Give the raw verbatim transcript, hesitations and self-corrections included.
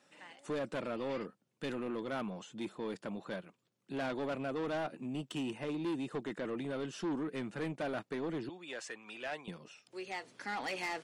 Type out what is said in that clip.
Fue aterrador, pero lo logramos, dijo esta mujer. La gobernadora Nikki Haley dijo que Carolina del Sur enfrenta las peores lluvias en mil años. We have currently have